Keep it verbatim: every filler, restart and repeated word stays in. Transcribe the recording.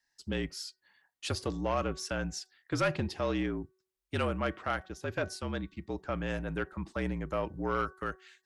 makes just a lot of sense. Because I can tell you, you know, in my practice, I've had so many people come in and they're complaining about work, or